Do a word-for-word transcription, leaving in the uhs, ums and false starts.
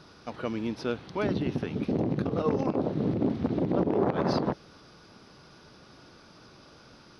I'm coming into, where do you think? Cologne. Lovely place.